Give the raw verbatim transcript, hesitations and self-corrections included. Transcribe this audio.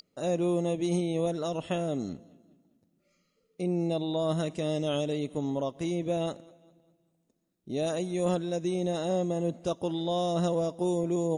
تسألون به والأرحام إن الله كان عليكم رقيبا يا أيها الذين آمنوا اتقوا الله وقولوا